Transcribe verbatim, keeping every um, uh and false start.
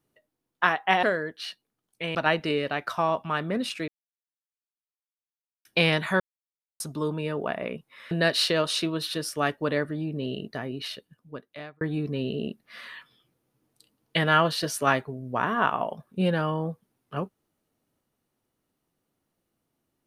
I, at church, and what I did, I called my ministry, and her blew me away. In a nutshell, she was just like, whatever you need, Daisha, whatever you need. And I was just like, wow, you know, oh,